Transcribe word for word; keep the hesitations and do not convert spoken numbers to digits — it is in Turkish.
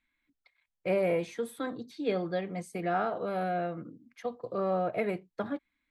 E, şu son iki yıldır mesela e, çok e, evet daha